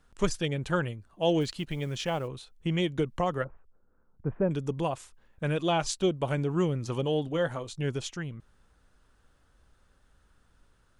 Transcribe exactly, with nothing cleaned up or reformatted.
Twisting and turning, always keeping in the shadows, he made good progress, descended the bluff, and at last stood behind the ruins of an old warehouse near the stream.